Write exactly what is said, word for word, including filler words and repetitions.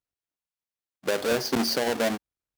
But as he saw them